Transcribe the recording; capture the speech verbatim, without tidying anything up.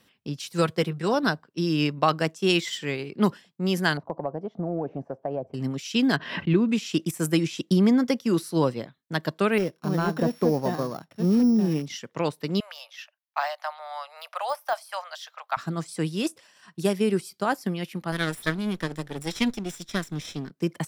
и четвертый ребенок, и богатейший, ну, не знаю, насколько богатейший, но очень состоятельный мужчина, любящий и создающий именно такие условия, на которые Ой, она ну готова красота, была. Не красота. меньше, просто не меньше. Поэтому не просто все в наших руках, оно все есть. Я верю в ситуацию. Мне очень понравилось сравнение, когда говорят, зачем тебе сейчас мужчина? Ты